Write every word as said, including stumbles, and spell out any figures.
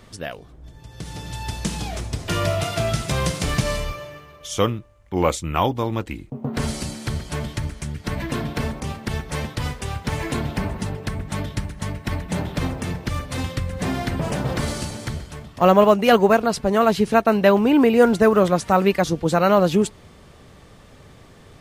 deu. Són les nou del matí. Hola, molt bon dia. El govern espanyol ha xifrat en deu mil milions d'euros l'estalvi que suposaran els ajusts